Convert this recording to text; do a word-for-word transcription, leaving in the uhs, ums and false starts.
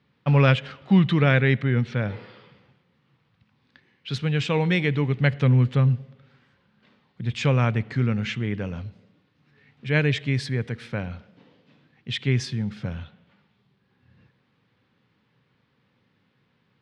számolás kultúrára épüljön fel. És azt mondja Salomon, még egy dolgot megtanultam, hogy a család egy különös védelem. És erre is készüljetek fel. És készüljünk fel.